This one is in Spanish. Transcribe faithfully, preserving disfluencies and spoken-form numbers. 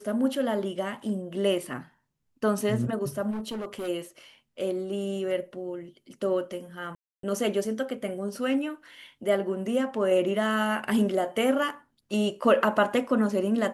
gusta mucho la liga inglesa. Entonces me gusta mucho lo que es el Liverpool, el Tottenham. No sé, yo siento que tengo un sueño de algún día poder ir a, a Inglaterra y co- aparte de conocer Inglaterra,